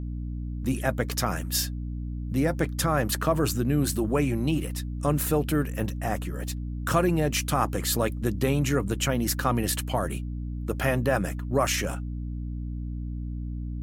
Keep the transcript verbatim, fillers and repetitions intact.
The Epoch Times. The Epoch Times covers the news the way you need it, unfiltered and accurate. Cutting-edge topics like the danger of the Chinese Communist Party, the pandemic, Russia,